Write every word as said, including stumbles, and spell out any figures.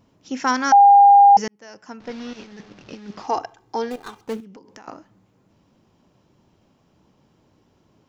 he found out that the company in, in court only after he booked out.